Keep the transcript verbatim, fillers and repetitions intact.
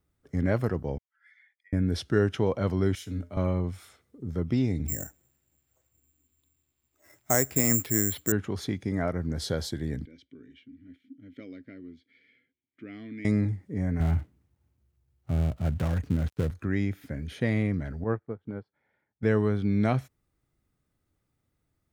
inevitable in the spiritual evolution of the being here. I came to spiritual seeking out of necessity and desperation. I, I felt like I was drowning in a, a, a darkness of grief and shame and worthlessness. There was nothing